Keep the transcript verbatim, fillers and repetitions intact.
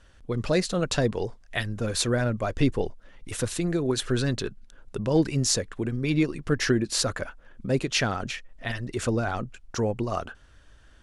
When placed on a table, and though surrounded by people, if a finger was presented, the bold insect would immediately protrude its sucker, make a charge, and, if allowed, draw blood.